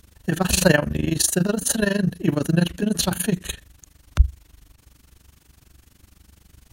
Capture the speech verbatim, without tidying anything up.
Efallai awn ni i eistedd ar y trên i fod yn erbyn y traffig.